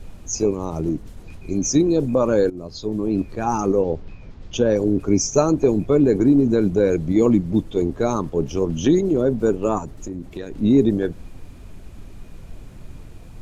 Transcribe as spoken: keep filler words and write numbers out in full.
Insigne e Barella sono in calo, c'è un Cristante e un Pellegrini del derby, io li butto in campo, Jorginho e Verratti, che ieri mi è